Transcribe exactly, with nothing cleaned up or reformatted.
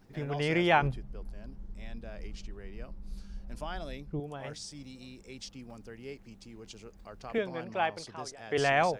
พิมพ์วันนี้หรือยังรู้ไหมเครื่องนั้นกลายเป็นข่าวใหญ่ไปแล้ว